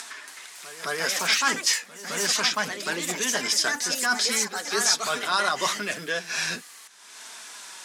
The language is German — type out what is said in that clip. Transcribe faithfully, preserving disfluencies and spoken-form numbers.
Weil er es verschweigt, weil er es verschweigt, weil er die Bilder nicht zeigt. Es gab sie jetzt mal gerade am Wochenende.